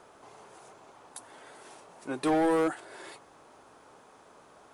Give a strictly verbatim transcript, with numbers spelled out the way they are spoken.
And the door